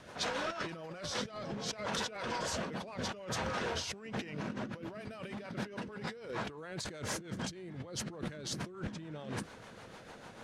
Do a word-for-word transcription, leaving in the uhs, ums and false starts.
So, you know, when that shot, shot, shot, the clock starts shrinking. But right now, they got to feel pretty good. Durant's got fifteen. Westbrook has thirteen on